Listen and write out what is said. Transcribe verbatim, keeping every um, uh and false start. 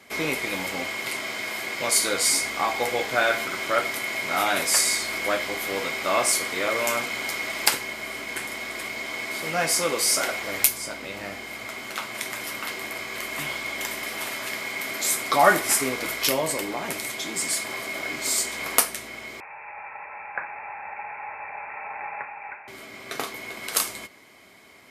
cleaning thingamahoe. What's this? Alcohol pad for the prep. Nice. Wipe off all the dust with the other one. It's a nice little set they sent me here. Just guarded this thing with the jaws of life. Jesus Christ.